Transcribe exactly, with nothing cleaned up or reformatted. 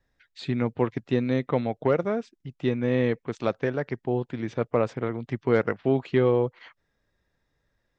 sino porque tiene como cuerdas y tiene pues la tela que puedo utilizar para hacer algún tipo de refugio